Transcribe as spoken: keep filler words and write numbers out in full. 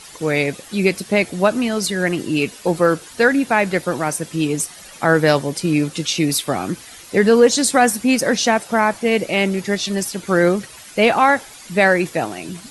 microwave. You get to pick what meals you're going to eat. Over thirty-five different recipes are available to you to choose from. Their delicious recipes are chef crafted and nutritionist approved. They are very filling.